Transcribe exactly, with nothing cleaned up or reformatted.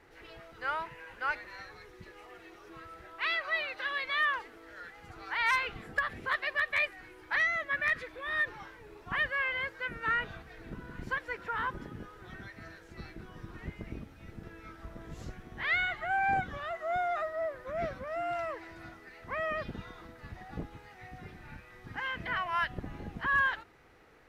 No, not. Hey, what are you doing now? Hey, stop slapping my face! Oh, my magic wand! Oh, there it is, never mind. Something dropped. And now what? Ah!